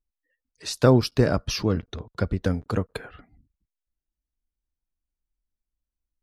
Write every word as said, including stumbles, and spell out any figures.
Está usted absuelto, capitán Crocker.